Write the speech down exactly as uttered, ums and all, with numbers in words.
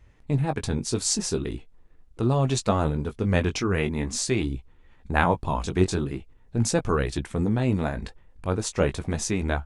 Inhabitants of Sicily, the largest island of the Mediterranean Sea, now a part of Italy and separated from the mainland by the Strait of Messina.